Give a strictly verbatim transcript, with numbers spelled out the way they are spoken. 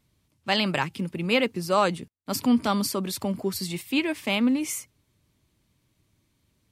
Vai lembrar que no primeiro episódio, nós contamos sobre os concursos de Feeder Families